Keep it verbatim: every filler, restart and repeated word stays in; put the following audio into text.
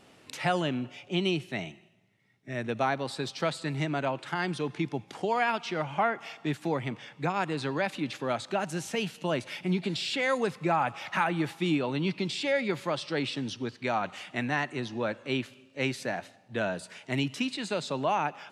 tell him anything. Uh, the Bible says, trust in him at all times, O people. Pour out your heart before him. God is a refuge for us. God's a safe place. And you can share with God how you feel. And you can share your frustrations with God. And that is what Asaph does. And he teaches us a lot